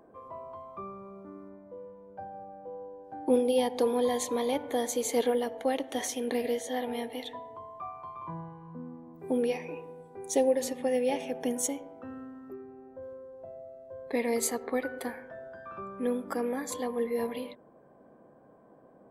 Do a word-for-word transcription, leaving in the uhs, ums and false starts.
Un día tomó las maletas y cerró la puerta sin regresarme a ver. Un viaje. Seguro se fue de viaje, pensé. Pero esa puerta nunca más la volvió a abrir.